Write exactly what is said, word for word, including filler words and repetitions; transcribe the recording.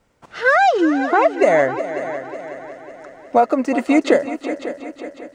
Hi! Hi there! Welcome to the future.